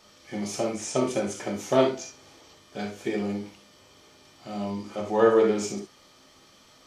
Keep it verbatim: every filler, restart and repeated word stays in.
in some, some sense, confront that feeling um, of wherever there's